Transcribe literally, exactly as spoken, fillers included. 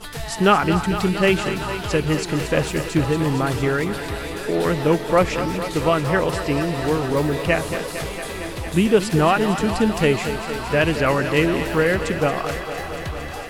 "Not into temptation," said his confessor to him in my hearing, for, though Prussian, the von Harrelsteins were Roman Catholics. "Lead us not into temptation," that is our daily prayer to God.